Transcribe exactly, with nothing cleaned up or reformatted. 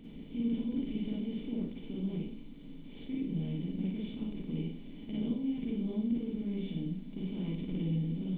He was looking down his fork to the light, scrutinized it microscopically, and only after long deliberation decided to put it in his mouth.